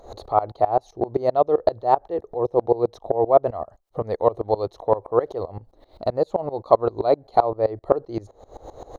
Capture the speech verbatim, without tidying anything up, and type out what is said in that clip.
This podcast will be another adapted OrthoBullets Core webinar from the OrthoBullets Core curriculum, and this one will cover leg calvae perthes